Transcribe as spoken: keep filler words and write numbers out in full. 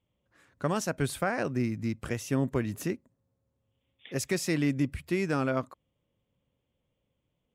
Comment ça peut se faire, des, des pressions politiques? Est-ce que c'est les députés dans leur